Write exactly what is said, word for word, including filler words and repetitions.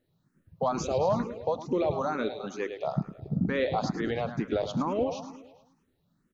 Qualsevol pot col·laborar en el projecte, bé escrivint articles nous,